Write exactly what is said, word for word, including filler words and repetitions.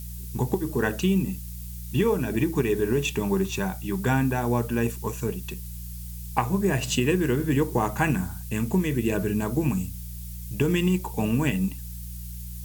nk'oku bikuratiine byona biri kurebererwa ekitongole kya Uganda Wildlife Authority. Aho byahikire ebiro bibiri okwakana enkumi ibiri abiri na gumwe, Dominic Ongwen